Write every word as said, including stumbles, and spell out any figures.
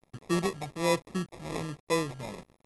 defeated before two times Thursday.